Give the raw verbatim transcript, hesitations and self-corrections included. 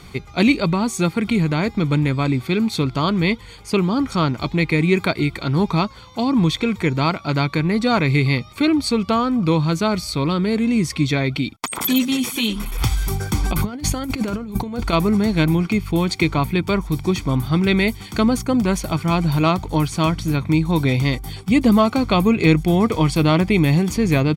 अली अब्बास जफर की हिदायत में बनने वाली फिल्म सुल्तान में सलमान खान अपने कैरियर का एक अनोखा और मुश्किल किरदार अदा करने जा रहे हैं। फिल्म सुल्तान दो हज़ार सोलह में रिलीज की जाएगी। टीवीसी अफगानिस्तान के दारुल हुकूमत काबुल में गैर मुल्की फौज के काफिले पर खुदकुश बम हमले में कम से कम दस अफराद हलाक और साठ जख्मी हो गए हैं। ये धमाका काबुल एयरपोर्ट और सदारती महल से ज्यादा